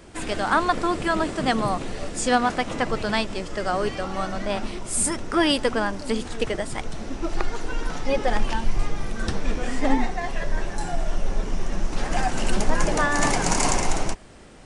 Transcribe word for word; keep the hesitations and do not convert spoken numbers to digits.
ですけど、あんま東京の人でも柴又来たことないっていう人が多いと思うので、すっごいいいとこなんでぜひ来てください。ニュートラさん待ってます。